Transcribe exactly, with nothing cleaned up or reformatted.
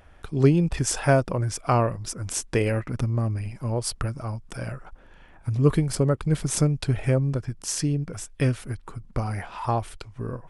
leaned his head on his arms and stared at the mummy all spread out there, and looking so magnificent to him that it seemed as if it could buy half the world.